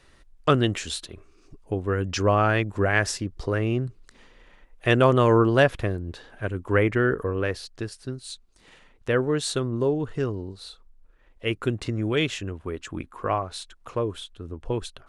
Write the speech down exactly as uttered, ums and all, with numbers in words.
uninteresting over a dry, grassy plain. And on our left hand, at a greater or less distance, there were some low hills, a continuation of which we crossed close to the posta.